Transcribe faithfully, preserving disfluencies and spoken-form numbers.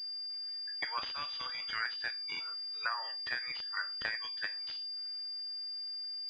He was also interested in lawn tennis and table tennis.